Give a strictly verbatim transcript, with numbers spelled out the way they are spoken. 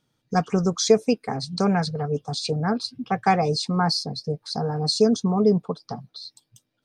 La producció eficaç d'ones gravitacionals requereix masses i acceleracions molt importants.